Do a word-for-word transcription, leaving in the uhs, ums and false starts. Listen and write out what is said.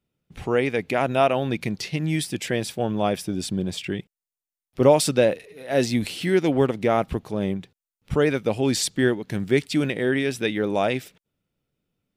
pray that God not only continues to transform lives through this ministry, but also that as you hear the word of God proclaimed, pray that the Holy Spirit will convict you in areas that your life